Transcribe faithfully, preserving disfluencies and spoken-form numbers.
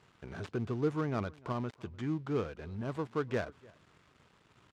has been delivering on its promise to do good and never forget.